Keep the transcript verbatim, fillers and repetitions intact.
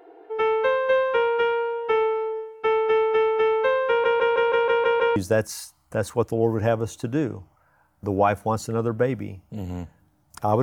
That's, that's what the Lord would have us to do. The wife wants another baby. Mm-hmm.